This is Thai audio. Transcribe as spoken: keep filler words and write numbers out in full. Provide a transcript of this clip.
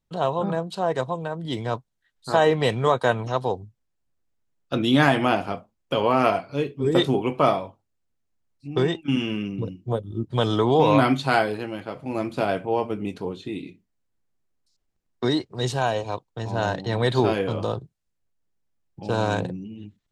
ถามห้องน้ำชายกับห้องน้ำหญิงครับใครเหม็ครับนกว่ากันครับผมอันนี้ง่ายมากครับแต่ว่าเอ้ยมันเฮ้ยจะถูกหรือเปล่าอืเฮ้ยเหมือนเหมมือนเหมือนรู้ห้องเหรอน้ำชายใช่ไหมครับห้องน้ำชายเพราะว่ามันมีโถฉี่เฮ้ยไม่ใช่ครับไม่อ๋อใช่ยังไม่ถูใช่เหรอคุณต้นอ๋ใช่อ